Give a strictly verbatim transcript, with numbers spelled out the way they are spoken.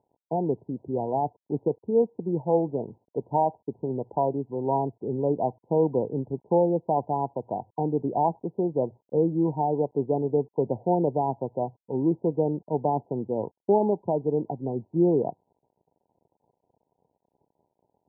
and the T P L F, which appears to be holding. The talks between the parties were launched in late October in Pretoria, South Africa, under the auspices of A U High Representative for the Horn of Africa, Olusegun Obasanjo, former president of Nigeria.